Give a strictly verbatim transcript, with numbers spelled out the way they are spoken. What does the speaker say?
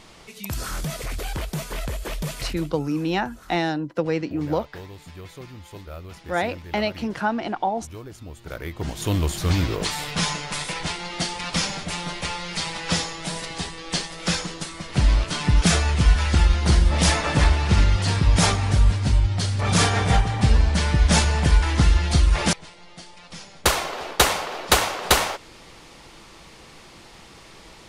to bulimia and the way that you look, right? And it can come in all. Yo les mostraré cómo son los sonidos.